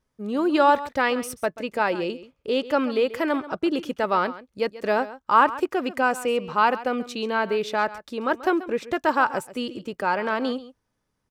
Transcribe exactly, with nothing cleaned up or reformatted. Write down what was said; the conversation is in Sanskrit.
न्यूयॉर्क टाइम्स् पत्रिकायै एकं लेखनम् अपि लिखितवान्, यत्र आर्थिकविकासे भारतं चीनादेशात् किमर्थं पृष्ठतः अस्ति इति कारणानि